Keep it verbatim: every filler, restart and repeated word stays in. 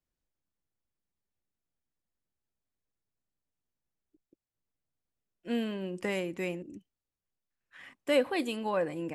嗯，对对对，会经过的应该。